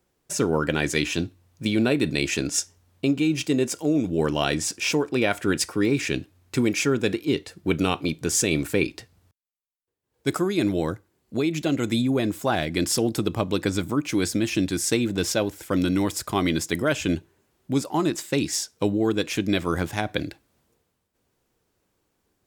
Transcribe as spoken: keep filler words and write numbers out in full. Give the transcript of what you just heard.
organization, the United Nations, engaged in its own war lies shortly after its creation to ensure that it would not meet the same fate. The Korean War, waged under the U N flag and sold to the public as a virtuous mission to save the South from the North's communist aggression, was on its face a war that should never have happened.